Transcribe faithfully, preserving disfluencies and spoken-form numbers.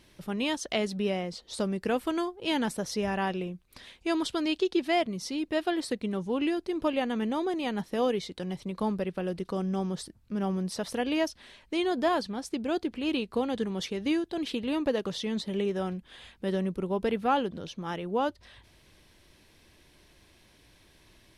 Φωνίας Ες Μπι Ες. Στο μικρόφωνο η Αναστασία Ράλη. Η Ομοσπονδιακή Κυβέρνηση υπέβαλε στο Κοινοβούλιο την πολυαναμενόμενη αναθεώρηση των εθνικών περιβαλλοντικών νόμων της Αυστραλίας, δίνοντάς μας την πρώτη πλήρη εικόνα του νομοσχεδίου των χίλια πεντακόσιων σελίδων, με τον Υπουργό Περιβάλλοντος Μάρι Watt